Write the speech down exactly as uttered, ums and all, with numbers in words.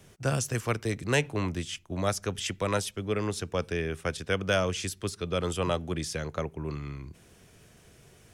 Da, asta e foarte... N-ai cum, deci cu mască și pe nas și pe gură nu se poate face treaba, dar au și spus că doar în zona gurii se ia în calcul un...